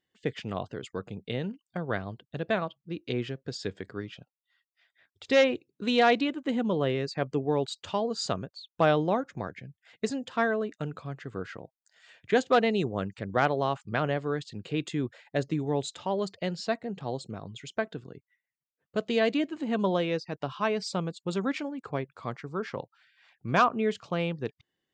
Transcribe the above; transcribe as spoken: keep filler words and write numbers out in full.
fiction authors working in, around, and about the Asia-Pacific region. Today, the idea that the Himalayas have the world's tallest summits by a large margin is entirely uncontroversial. Just about anyone can rattle off Mount Everest and K two as the world's tallest and second tallest mountains, respectively. But the idea that the Himalayas had the highest summits was originally quite controversial. Mountaineers claimed that